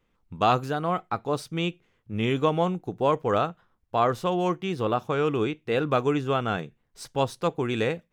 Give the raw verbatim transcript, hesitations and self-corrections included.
বাঘজানৰ আকস্মিক নিৰ্গমন কূপৰ পৰা পাৰ্শ্বৱৰ্তী জলাশয়লৈ তেল বাগৰি যোৱা নাই, স্পষ্ট কৰিলে